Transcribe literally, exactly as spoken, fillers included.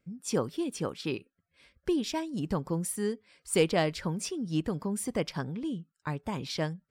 九月九日，璧山移动公司随着重庆移动公司的成立而诞生。